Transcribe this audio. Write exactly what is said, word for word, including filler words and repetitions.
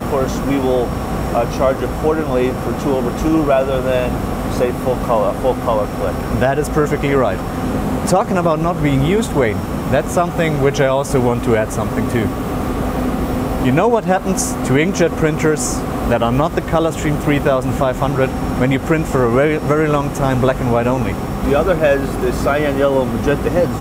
Of course, we will uh, charge accordingly for two over two rather than, say, full color, full color click. That is perfectly right. Talking about not being used, Wayne, that's something which I also want to add something to. You know what happens to inkjet printers that are not the ColorStream three thousand five hundred when you print for a very, very long time black and white only? The other heads, the cyan, yellow, magenta heads,